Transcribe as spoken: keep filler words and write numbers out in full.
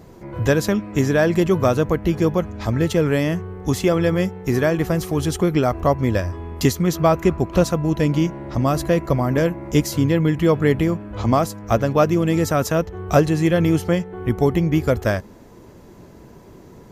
दरअसल इजराइल के जो गाजा पट्टी के ऊपर हमले चल रहे हैं, उसी हमले में इजराइल डिफेंस फोर्सेस को एक लैपटॉप मिला है जिसमें इस बात के पुख्ता सबूत हैं कि हमास का एक कमांडर, एक सीनियर मिलिट्री ऑपरेटिव हमास आतंकवादी होने के साथ साथ अल जजीरा न्यूज में रिपोर्टिंग भी करता है।